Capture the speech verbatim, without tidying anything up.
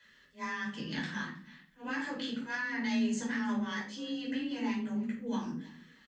ยากอย่างเงี้ยค่ะเพราะว่าเขาคิดว่าในสภาวะที่ไม่มีแรงโน้มถ่วง